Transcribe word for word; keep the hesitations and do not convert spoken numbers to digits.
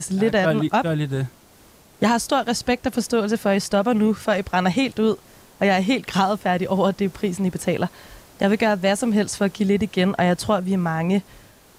lidt ja, af dem op. Gør lige det. Jeg har stor respekt og forståelse for, at I stopper nu, for I brænder helt ud, og jeg er helt grædefærdig over, at det er prisen, I betaler. Jeg vil gøre hvad som helst for at give lidt igen, og jeg tror, at vi er mange,